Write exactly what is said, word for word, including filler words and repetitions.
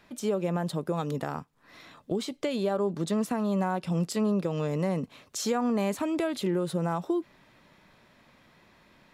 지역에만 적용합니다. 오십 대 이하로 무증상이나 경증인 경우에는 지역 내 선별진료소나 호흡